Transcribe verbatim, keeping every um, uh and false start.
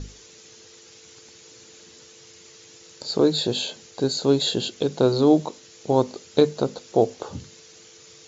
Слышишь, ты слышишь этот звук, вот этот поп?